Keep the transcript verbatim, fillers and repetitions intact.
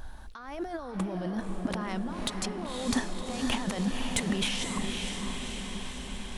I am an old woman, but I am not too old, thank heaven, to be shocked.